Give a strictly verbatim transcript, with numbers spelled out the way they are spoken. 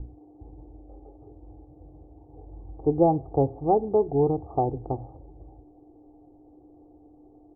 Цыганская свадьба, город Харьков.